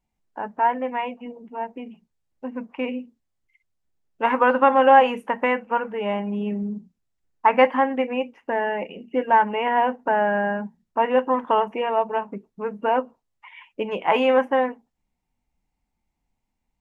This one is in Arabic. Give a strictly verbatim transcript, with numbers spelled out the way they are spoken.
اتعلم عادي وتبعتلي. اوكي. الواحد برضه فاهمة اللي هو يستفاد برضه يعني، حاجات هاند ميد فانتي اللي عاملاها ف تقعدي مثلا تخلصيها بقى براحتك بالظبط. يعني اي مثلا.